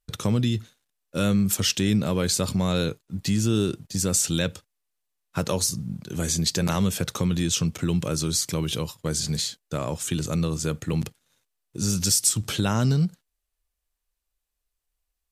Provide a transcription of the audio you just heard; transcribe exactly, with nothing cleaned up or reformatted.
Comedy ähm, verstehen, aber ich sag mal, diese, dieser Slap hat auch, weiß ich nicht, der Name Fat Comedy ist schon plump, also ist, glaube ich, auch, weiß ich nicht, da auch vieles andere sehr plump. Das zu planen,